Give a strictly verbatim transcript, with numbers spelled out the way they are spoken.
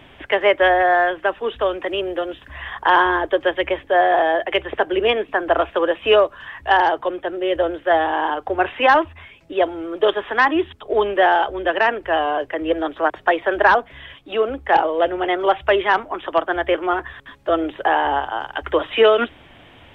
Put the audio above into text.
casetes de fusta on tenim doncs, eh, tots aquesta, aquests establiments, tant de restauració eh, com també doncs, de comercials, i amb dos escenaris, un de, un de gran, que, que en diem doncs, l'espai central, i un que l'anomenem l'espai jam, on s'aporten a terme doncs, eh, actuacions,